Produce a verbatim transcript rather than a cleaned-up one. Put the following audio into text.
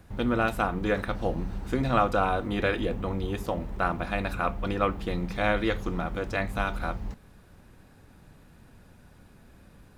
เป็นเวลาสามเดือนครับผมซึ่งทางเราจะมีรายละเอียดตรงนี้ส่งตามไปให้นะครับวันนี้เราเพียงแค่เรียกคุณมาเพื่อแจ้งทราบครับ